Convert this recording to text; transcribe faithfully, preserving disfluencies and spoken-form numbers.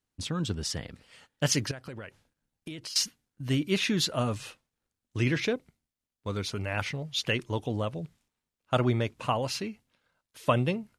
concerns are the same. That's exactly right. It's the issues of leadership, whether it's the national, state, local level. How do we make policy, funding,